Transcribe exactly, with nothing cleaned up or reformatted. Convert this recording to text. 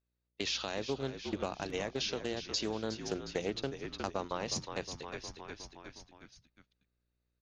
Beschreibungen über allergische Reaktionen sind selten, aber meist heftig.